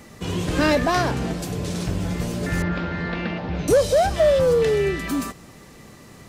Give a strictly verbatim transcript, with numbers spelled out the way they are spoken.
hai ba.